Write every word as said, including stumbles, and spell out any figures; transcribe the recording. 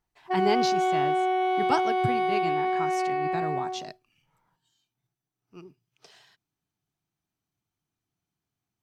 And then she says, your butt looked pretty big in that costume. You better watch it. Hmm.